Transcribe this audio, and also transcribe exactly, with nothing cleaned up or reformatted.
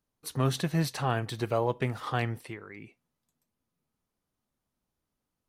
He devotes most of his time to developing Heim theory.